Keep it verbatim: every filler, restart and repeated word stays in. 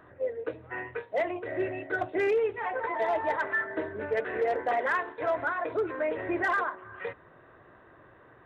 El infinito sin estrella y que pierda el ancho mar su inmensidad.